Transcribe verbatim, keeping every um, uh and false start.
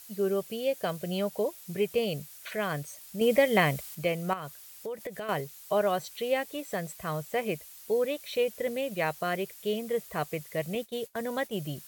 यूरोपीय कंपनियों को ब्रिटेन, फ्रांस, नीदरलैंड, डेनमार्क, पुर्तगाल और ऑस्ट्रिया की संस्थाओं सहित पूरे क्षेत्र में व्यापारिक केंद्र स्थापित करने की अनुमति दी।